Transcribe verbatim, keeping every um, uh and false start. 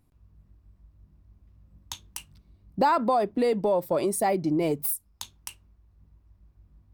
Dat boy play ball for inside the net